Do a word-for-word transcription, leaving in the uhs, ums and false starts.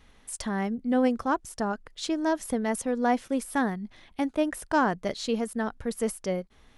This time, knowing Klopstock, she loves him as her lively son, and thanks God that she has not persisted.